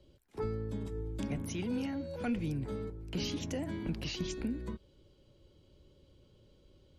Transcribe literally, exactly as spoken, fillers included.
Erzähl mir von Wien. Geschichte und Geschichten